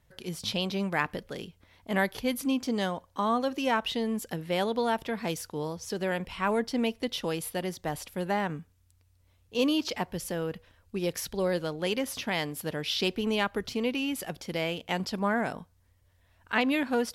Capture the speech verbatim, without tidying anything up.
is changing rapidly, and our kids need to know all of the options available after high school so they're empowered to make the choice that is best for them. In each episode, we explore the latest trends that are shaping the opportunities of today and tomorrow. I'm your host,